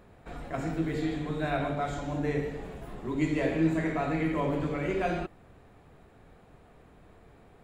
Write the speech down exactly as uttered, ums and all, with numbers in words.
কাছে একটু বেশি বেশি বোঝা এবং তার সম্বন্ধে রোগীর যে অ্যাটেন্ডেন্স থাকে তাদেরকে একটু অবহিত করে এই কাজ